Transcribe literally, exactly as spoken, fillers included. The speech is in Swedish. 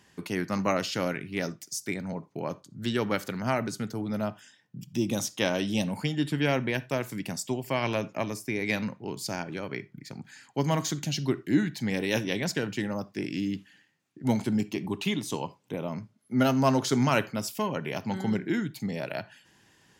okej, utan bara kör helt stenhårt på att vi jobbar efter de här arbetsmetoderna. Det är ganska genomskinligt hur vi arbetar, för vi kan stå för alla, alla stegen och så här gör vi. Liksom. Och att man också kanske går ut med det. Jag, jag är ganska övertygad om att det i mångt och mycket går till så redan. Men att man också marknadsför det, att man mm. kommer ut med det.